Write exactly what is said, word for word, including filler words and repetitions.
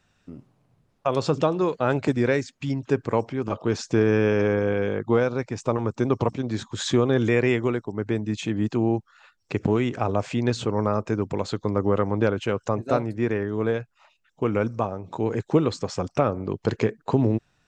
Stanno saltando anche, direi, spinte proprio da queste guerre che stanno mettendo proprio in discussione le regole, come ben dicevi tu, che poi alla fine sono nate dopo la seconda guerra mondiale, cioè ottanta anni Esatto. di regole, quello è il banco e quello sta saltando, perché comunque